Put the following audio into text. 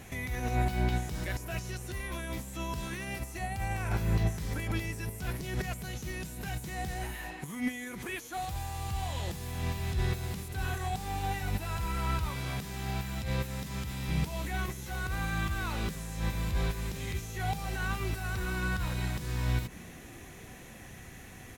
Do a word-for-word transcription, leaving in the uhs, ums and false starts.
Как стать счастливым в суете, приблизиться к небесной чистоте. В мир пришел второй Адам, Богом шанс еще нам дан.